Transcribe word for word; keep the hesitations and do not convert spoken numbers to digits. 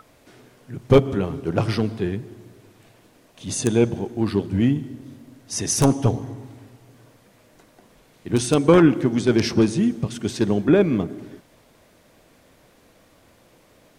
le peuple de l'Argentais, qui célèbre aujourd'hui ses cent ans. Et le symbole que vous avez choisi, parce que c'est l'emblème